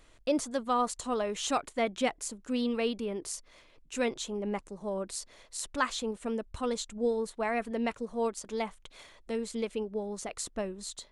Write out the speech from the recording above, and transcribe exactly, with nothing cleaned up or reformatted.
Into the vast hollow shot their jets of green radiance, drenching the metal hordes, splashing from the polished walls wherever the metal hordes had left those living walls exposed.